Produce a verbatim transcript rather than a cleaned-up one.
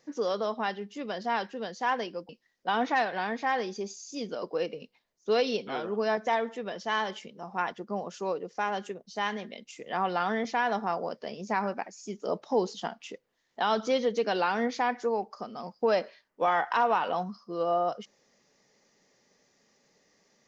则的话，就剧本杀有剧本杀的一个，狼人杀有狼人杀的一些细则规定。所以呢，如果要加入剧本杀的群的话，就跟我说，我就发到剧本杀那边去。然后狼人杀的话，我等一下会把细则 post 上去。然后接着这个狼人杀之后，可能会玩阿瓦隆和